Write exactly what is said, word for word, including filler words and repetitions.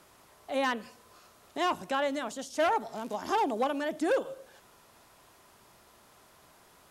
And you know, I got in there, it was just terrible. And I'm going, I don't know what I'm going to do.